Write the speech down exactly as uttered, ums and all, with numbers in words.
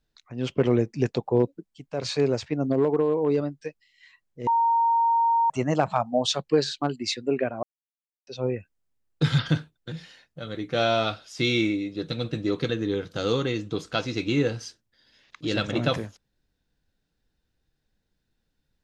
años, pero le, le tocó quitarse la espina. No logró, obviamente, eh, tiene la famosa, pues, maldición del garabato, ¿sabía? América, sí, yo tengo entendido que las de Libertadores, dos casi seguidas. Y el América, Exactamente.